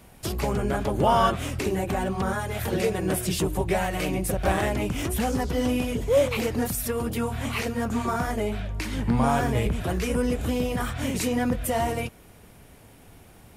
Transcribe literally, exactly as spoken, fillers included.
كونوا نمبر وان كنا قالماني خلينا الناس تشوفوا قال عيني تباني سهرنا بالليل حياتنا في استوديو حلمنا بماني ماني غنديروا اللي بغينا جينا من التالي